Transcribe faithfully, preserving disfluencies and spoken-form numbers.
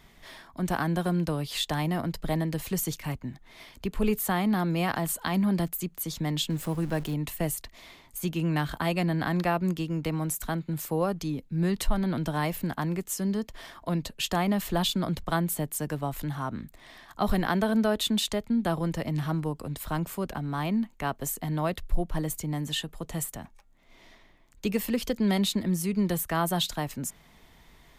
unter anderem durch Steine und brennende Flüssigkeiten. Die Polizei nahm mehr als hundertsiebzig Menschen vorübergehend fest. Sie ging nach eigenen Angaben gegen Demonstranten vor, die Mülltonnen und Reifen angezündet und Steine, Flaschen und Brandsätze geworfen haben. Auch in anderen deutschen Städten, darunter in Hamburg und Frankfurt am Main, gab es erneut pro-palästinensische Proteste. Die geflüchteten Menschen im Süden des Gazastreifens